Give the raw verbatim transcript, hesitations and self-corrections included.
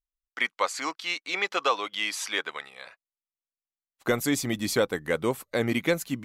Предпосылки и методология исследования. В конце семидесятых годов американский